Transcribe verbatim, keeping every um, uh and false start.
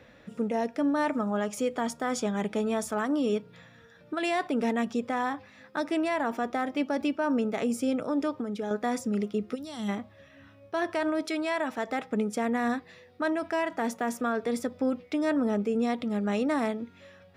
Bunda gemar mengoleksi tas-tas yang harganya selangit. Melihat tingkah Nagita, akhirnya Rafathar tiba-tiba minta izin untuk menjual tas milik ibunya. Bahkan lucunya Rafathar berencana menukar tas-tas mahal tersebut dengan menggantinya dengan mainan.